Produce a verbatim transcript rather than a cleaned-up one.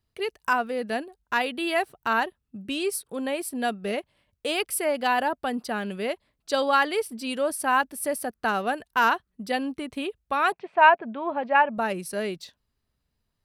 कृत आवेदन I D F R बीस उन्नैस नब्बे एक सए एगारह पन्चानबे चौवालीस जीरो सात सए सत्तावन आ जन्मतिथि पाँच सात दू हजार बाइस अछि।